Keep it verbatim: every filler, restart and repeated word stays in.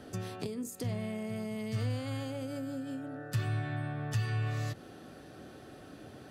instead.